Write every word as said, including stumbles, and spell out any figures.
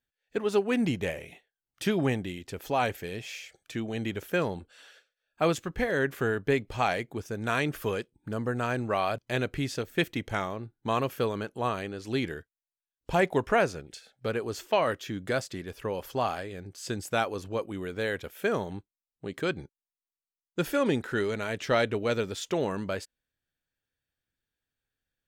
It was a windy day. Too windy to fly fish, too windy to film. I was prepared for big pike with a nine-foot, number nine rod and a piece of fifty-pound monofilament line as leader. Pike were present, but it was far too gusty to throw a fly, and since that was what we were there to film, we couldn't. The filming crew and I tried to weather the storm by